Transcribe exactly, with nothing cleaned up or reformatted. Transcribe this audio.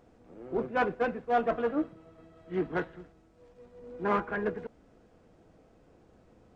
పూర్తిగా విశ్రాంతి తీసుకోవాలని చెప్పలేదు. ఈ భ్రష్టుడు నా కళ్ళెదుట